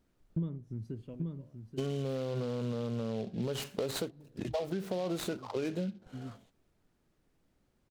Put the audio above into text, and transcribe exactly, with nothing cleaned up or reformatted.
Mano, não sei se já mano, não, sei se... não, não, não, não, mas essa, já ouvi falar dessa corrida.